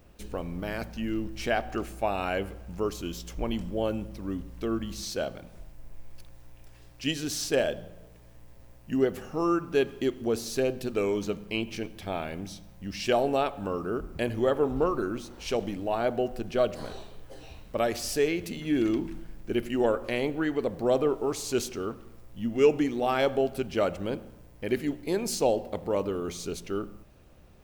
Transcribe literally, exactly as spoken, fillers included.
from Matthew chapter five, verses twenty-one through thirty-seven. Jesus said, "You have heard that it was said to those of ancient times, 'You shall not murder, and whoever murders shall be liable to judgment.' But I say to you that if you are angry with a brother or sister, you will be liable to judgment. And if you insult a brother or sister,